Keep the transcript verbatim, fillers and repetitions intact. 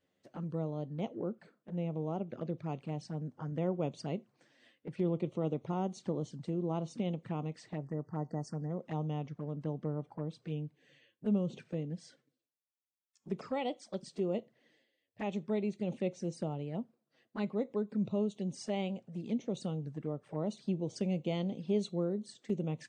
Umbrella Network, and they have a lot of other podcasts on, on their website. If you're looking for other pods to listen to, a lot of stand-up comics have their podcasts on there. Al Madrigal and Bill Burr, of course, being the most famous. The credits, let's do it. Patrick Brady's going to fix this audio. Mike Rickberg composed and sang the intro song to The Dork Forest. He will sing again his words to the Mexican